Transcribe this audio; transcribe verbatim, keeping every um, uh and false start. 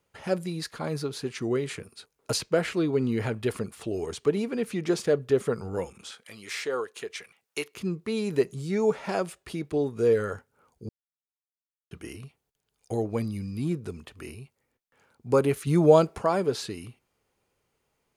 have these kinds of situations, especially when you have different floors. But even if you just have different rooms and you share a kitchen, it can be that you have people there to be, or when you need them to be. But if you want privacy,